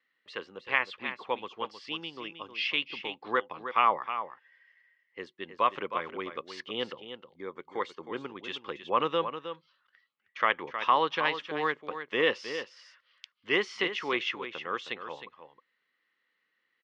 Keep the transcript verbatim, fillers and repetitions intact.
says, in the past week, Cuomo's once seemingly unshakable grip on power has been buffeted by a wave of scandal. You have, of course, the women. We just played one of them. Tried to apologize for it, but this, this situation with the nursing home,